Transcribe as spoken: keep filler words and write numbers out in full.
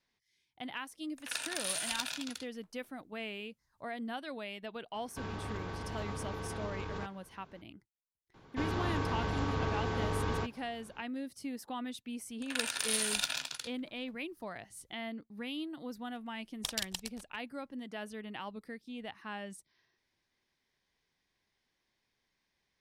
and asking if it's true and asking if there's a different way or another way that would also be true to tell yourself a story around what's happening. The reason why I'm talking about this is because I moved to Squamish, B C, which is in a rainforest, and rain was one of my concerns because I grew up in the desert in Albuquerque that has